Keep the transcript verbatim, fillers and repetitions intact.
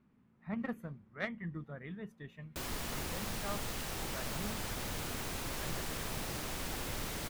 Henderson went into the railway station and wrenched out the new undercarriage.